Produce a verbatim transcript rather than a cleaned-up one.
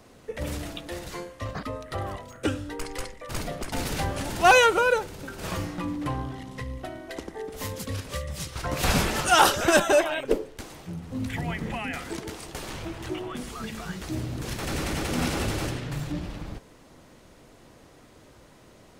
Vai agora!